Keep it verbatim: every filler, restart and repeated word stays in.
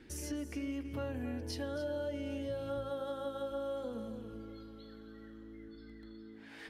इसकी परछाइयाँ